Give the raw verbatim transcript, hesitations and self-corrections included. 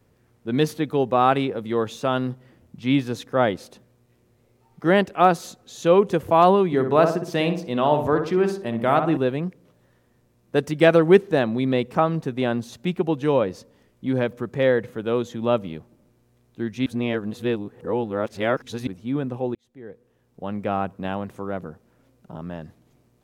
the mystical body of your Son, Jesus Christ. Grant us so to follow your blessed saints in all virtuous and godly living, that together with them we may come to the unspeakable joys you have prepared for those who love you. Through Jesus with you and the Holy Spirit, one God, now and forever. Amen.